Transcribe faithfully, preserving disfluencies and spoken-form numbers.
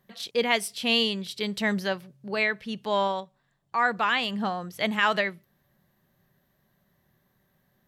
it has changed in terms of where people are buying homes and how they're